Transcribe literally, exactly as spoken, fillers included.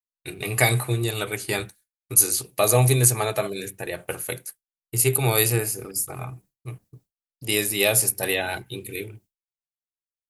en, en Cancún y en la región. Entonces, pasar un fin de semana también estaría perfecto. Y sí, como dices, o sea, diez días estaría increíble.